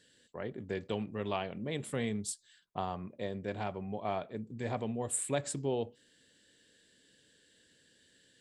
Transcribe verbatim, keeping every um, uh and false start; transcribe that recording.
right? That don't rely on mainframes, um, and that have a more uh, they have a more flexible